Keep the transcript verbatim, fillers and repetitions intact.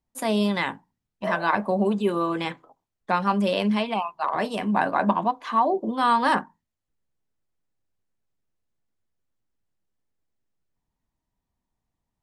sen nè, hoặc gỏi củ hủ dừa nè. Còn không thì em thấy là gỏi giảm bợ, gỏi bò bóc thấu cũng ngon á.